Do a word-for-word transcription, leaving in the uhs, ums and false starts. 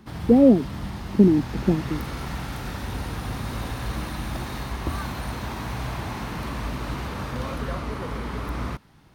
Dad, pronounced the tracker.